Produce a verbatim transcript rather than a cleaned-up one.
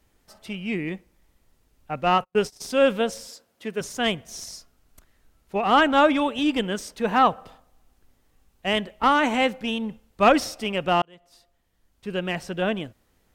to you about this service to the saints. For I know your eagerness to help, and I have been boasting about it to the Macedonians.